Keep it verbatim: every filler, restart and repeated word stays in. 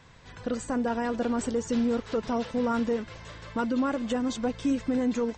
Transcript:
Кыргызстандагы аялдар маселеси Нью-Йоркто талкууланды. Мадумаров Жаныш Бакиев менен жолугуп